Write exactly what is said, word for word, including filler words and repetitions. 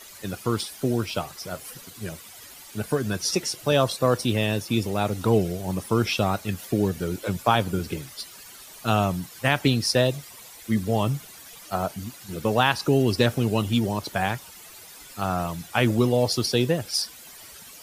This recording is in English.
in the first four shots. You know, in the first, in the six playoff starts he has, he has allowed a goal on the first shot in four of those, in five of those games. Um, that being said, we won. Uh, you know, the last goal is definitely one he wants back. Um, I will also say this.